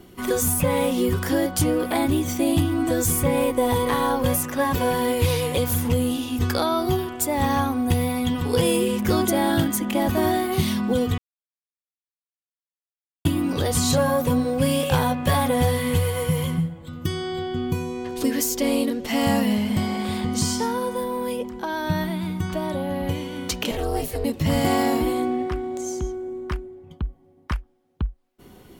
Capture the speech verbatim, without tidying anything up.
They'll say you could do anything. They'll say that I was clever. If we go down, then we go down together. We'll let's show them we are better. We were staying in Paris. Show them we are better. To get away from your parents.